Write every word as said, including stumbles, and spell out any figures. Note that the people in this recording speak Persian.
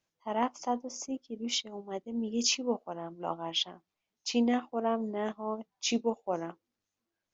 طرف صد و سی کیلوشه اومده میگه چی بخورم لاغر شم چی نخورم نه ها چی بخورم